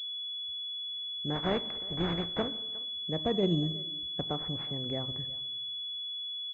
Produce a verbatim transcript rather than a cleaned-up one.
Marek, dix-huit ans, n'a pas d'amis, à part son chien de garde.